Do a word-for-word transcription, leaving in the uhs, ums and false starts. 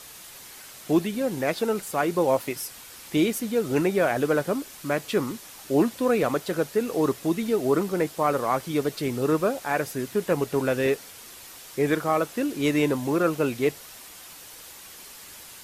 புதிய நேஷனல் சைபர் ஆபீஸ், தேசிய இணைய அலுவலகம் மற்றும் உள்துறை அமைச்சகத்தில் ஒரு புதிய ஒருங்கிணைப்பாளர் ஆகியவற்றை நிறுவ அரசு திட்டமிட்டுள்ளது. எதிர்காலத்தில் ஏதேனும் மீறல்கள் ஏற்ப